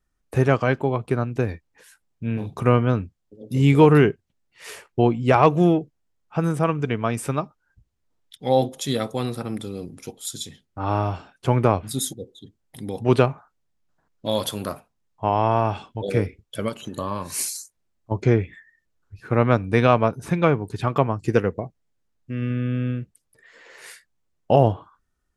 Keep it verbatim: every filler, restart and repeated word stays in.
대략 알 것 같긴 한데, 음, 그러면 이거를 뭐 야구 하는 사람들이 많이 쓰나? 어, 굳이 야구하는 사람들은 무조건 쓰지. 아, 안 정답. 쓸 수가 없지. 뭐, 모자? 어, 정답. 아, 어, 오케이. 잘 맞춘다. 오케이. 그러면 내가 마- 생각해 볼게. 잠깐만 기다려봐. 음, 어,